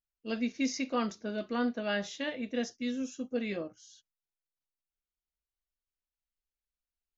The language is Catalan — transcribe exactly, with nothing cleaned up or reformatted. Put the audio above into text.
L'edifici consta de planta baixa i tres pisos superiors.